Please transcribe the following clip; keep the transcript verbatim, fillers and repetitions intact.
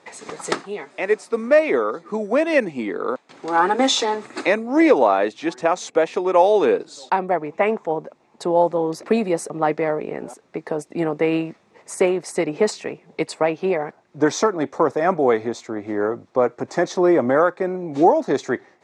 Because of what's in here. And it's the mayor who went in here. We're on a mission. And realized just how special it all is. I'm very thankful to all those previous librarians because, you know, they saved city history. It's right here. There's certainly Perth Amboy history here, but potentially American world history.